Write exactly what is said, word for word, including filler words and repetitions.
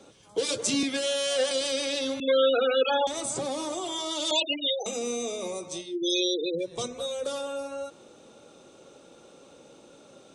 ओ जीवे उमरा सारियां जीवे बनड़ा